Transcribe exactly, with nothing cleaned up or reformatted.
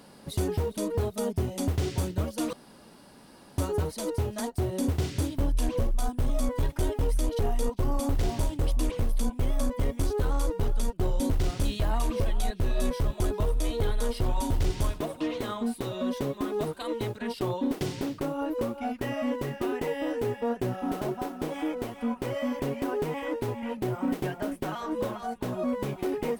Сижу тут на воде, мой нож за... В глазах все в темноте. И вот этот момент, я в крови встречаю Бога. Мой лишний инструмент, я мечтал об этом долго. И я уже не дышу, мой Бог меня нашел. Мой Бог меня услышал, мой Бог ко мне пришел. Рукой в руки вены, порезы вода. Во мне нету веры, ее нету меня. Я достал нож с кухни,